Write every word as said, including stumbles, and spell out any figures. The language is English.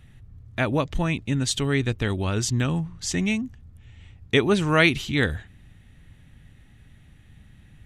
at what point in the story that there was no singing? It was right here.